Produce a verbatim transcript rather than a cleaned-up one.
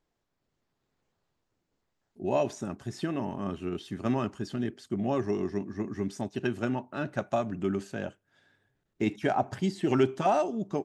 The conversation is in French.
Waouh, c'est impressionnant, hein. Je suis vraiment impressionné parce que moi, je je je je me sentirais vraiment incapable de le faire et tu as appris sur le tas ou co